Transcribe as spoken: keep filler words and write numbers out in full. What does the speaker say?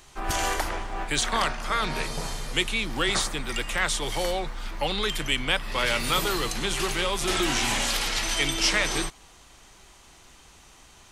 His heart pounding, Mickey raced into the castle hall, only to be met by another of Mizrabel's illusions. Enchanted